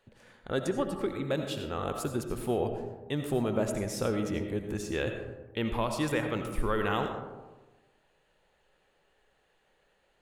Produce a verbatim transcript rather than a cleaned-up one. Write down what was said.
And I did want to quickly mention, and I've said this before, inform investing is so easy and good this year. In past years, they haven't thrown out